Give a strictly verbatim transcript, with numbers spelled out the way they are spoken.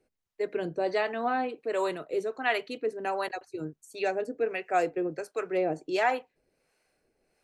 De pronto allá no hay, pero bueno, eso con Arequipa es una buena opción. Si vas al supermercado y preguntas por brevas y hay,